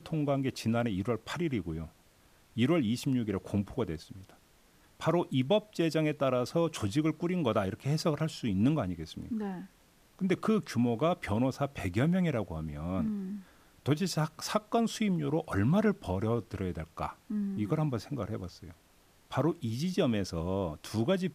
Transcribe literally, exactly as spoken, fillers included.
통과한 게 지난해 일월 팔일이고요. 일월 이십육일에 공포가 됐습니다. 바로 이 법 제정에 따라서 조직을 꾸린 거다 이렇게 해석을 할 수 있는 거 아니겠습니까? 네. 근데 그 규모가 변호사 백여 명이라고 하면 음. 도대체 사, 사건 수임료로 얼마를 벌어들여야 될까? 음. 이걸 한번 생각을 해봤어요. 바로 이 지점에서 두 가지